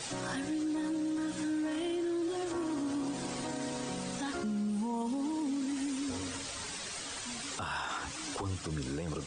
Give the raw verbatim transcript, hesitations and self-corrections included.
I remember the rain on the roof that morning. Ah, quanto me lembro